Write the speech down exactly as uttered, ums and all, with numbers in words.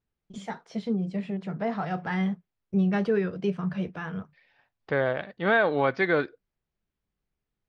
你想，其实你就是准备好要搬，你应该就有地方可以搬了。对，因为我这个